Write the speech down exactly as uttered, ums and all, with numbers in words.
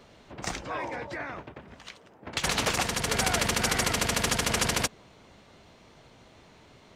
Tango down!